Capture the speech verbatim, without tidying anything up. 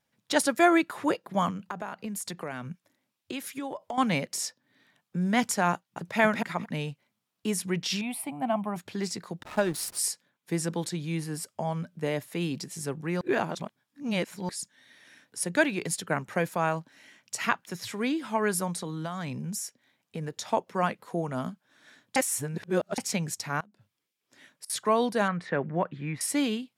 Just a very quick one about Instagram. If you're on it, Meta, the parent company, is reducing the number of political posts visible to users on their feed. This is a real... So go to your Instagram profile, tap the three horizontal lines in the top right corner, settings tab, scroll down to what you see,